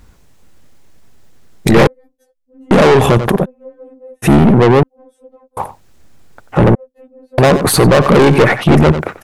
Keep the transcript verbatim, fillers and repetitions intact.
أول خطوة في بابا الصداقة يجي يحكي لك